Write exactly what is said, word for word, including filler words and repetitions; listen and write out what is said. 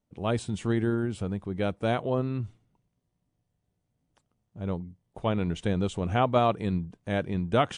License readers, I think we got that one. I don't quite understand this one. How about in at induction?